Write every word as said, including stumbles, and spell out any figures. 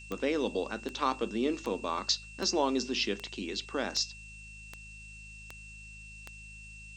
available at the top of the info box as long as the Shift key is pressed.